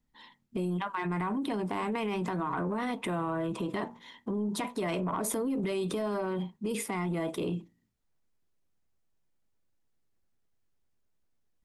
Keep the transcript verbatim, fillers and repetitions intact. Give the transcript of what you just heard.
Tiền đâu mà mà đóng cho người ta, mấy nay người ta gọi quá trời thiệt á. Ừ, chắc giờ em bỏ xứ giùm đi chứ biết sao giờ chị.